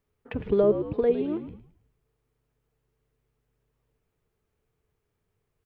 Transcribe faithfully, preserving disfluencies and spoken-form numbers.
of love playing.